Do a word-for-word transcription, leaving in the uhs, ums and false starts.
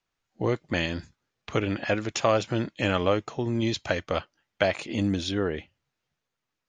Workman put an advertisement in a local newspaper back in Missouri.